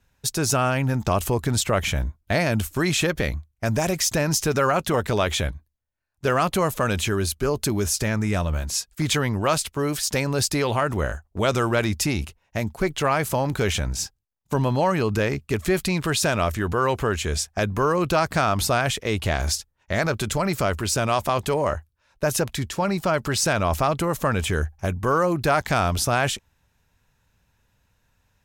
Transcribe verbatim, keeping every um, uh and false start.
design and thoughtful construction, and free shipping, and that extends to their outdoor collection. Their outdoor furniture is built to withstand the elements, featuring rust-proof stainless steel hardware, weather-ready teak, and quick-dry foam cushions. For Memorial Day, get fifteen percent off your Burrow purchase at burrow.com slash ACAST and up to twenty-five percent off outdoor. That's up to twenty-five percent off outdoor furniture at burrow.com slash